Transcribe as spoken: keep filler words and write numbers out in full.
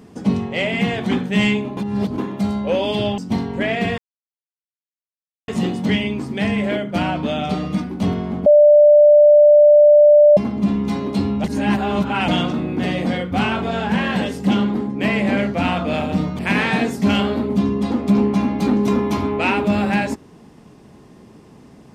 Everything, oh, presence brings Meher Baba. Meher Baba has come, Meher Baba has come, Baba has